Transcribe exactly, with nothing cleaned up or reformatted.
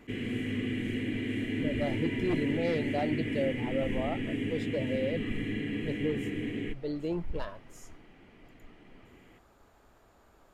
The Hickey remained undeterred, however, and pushed ahead with his building plans.